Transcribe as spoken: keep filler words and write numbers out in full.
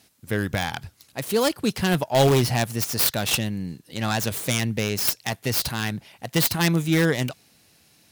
very bad. I feel like we kind of always have this discussion, you know, as a fan base at this time, at this time of year, and